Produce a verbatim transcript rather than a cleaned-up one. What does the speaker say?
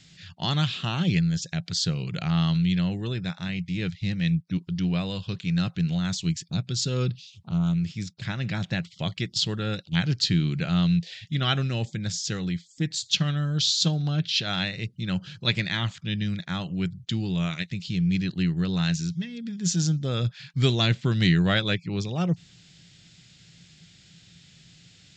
on a high in this episode. Um, you know, really the idea of him and du- Duella hooking up in last week's episode. Um, he's kind of got that fuck it sort of attitude. Um, you know, I don't know if it necessarily fits Turner so much. Uh, you know, like an afternoon out with Duella, I think he immediately realizes maybe this isn't the the life for me, right? Like it was a lot of